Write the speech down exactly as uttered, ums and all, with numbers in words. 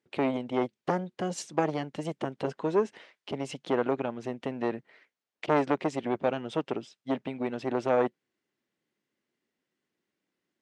que hoy en día hay tantas variantes y tantas cosas que ni siquiera logramos entender qué es lo que sirve para nosotros, y el pingüino sí lo sabe.